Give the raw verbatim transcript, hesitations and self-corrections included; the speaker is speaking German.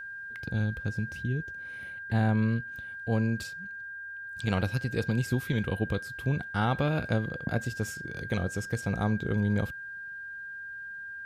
äh, präsentiert. Ähm, und genau, das hat jetzt erstmal nicht so viel mit Europa zu tun, aber äh, als ich das, genau, als das gestern Abend irgendwie mir auf